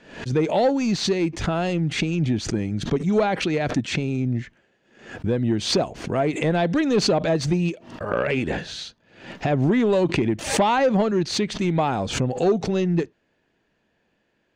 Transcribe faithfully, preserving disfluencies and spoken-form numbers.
They always say time changes things, but you actually have to change them yourself, right? And I bring this up as the Raiders have relocated five hundred sixty miles from Oakland